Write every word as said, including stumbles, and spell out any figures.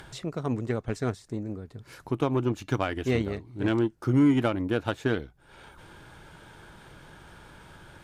심각한 문제가 발생할 수도 있는 거죠. 그것도 한번 좀 지켜봐야겠습니다. 예, 예, 왜냐하면 예. 금융위기라는 게 사실